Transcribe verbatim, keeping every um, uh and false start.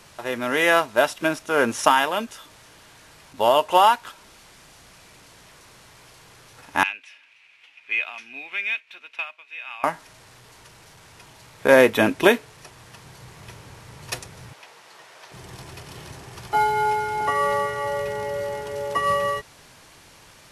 Ave Maria, Westminster in silent, ball clock, and we are moving it to the top of the hour very gently.